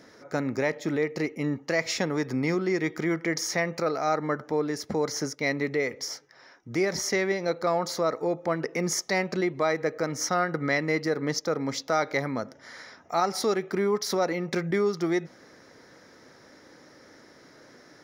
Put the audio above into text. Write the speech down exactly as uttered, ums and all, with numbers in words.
congratulatory interaction with newly recruited Central Armed Police Forces candidates. Their saving accounts were opened instantly by the concerned manager, Mister Mushtaq Ahmed. Also, recruits were introduced with